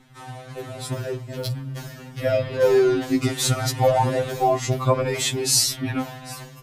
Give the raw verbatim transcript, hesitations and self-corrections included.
Yeah, the, the Gibson is born, and the emotional combination is, you know,